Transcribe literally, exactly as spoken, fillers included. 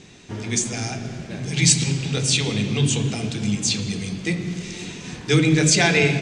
di questa ristrutturazione, non soltanto edilizia ovviamente. Devo ringraziare